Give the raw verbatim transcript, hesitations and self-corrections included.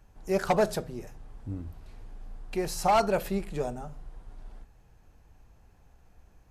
एक खबर छपी है कि साद रफीक जो है ना